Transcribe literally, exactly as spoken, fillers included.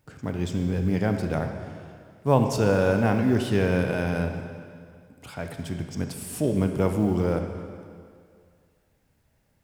Maar er is nu meer ruimte daar. Want uh, na een uurtje uh, ga ik natuurlijk met, vol met bravoure